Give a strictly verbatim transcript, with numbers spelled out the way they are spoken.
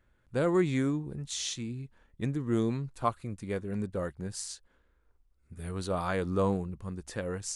There were you and she in the room, talking together in the darkness. There was I alone upon the terrace,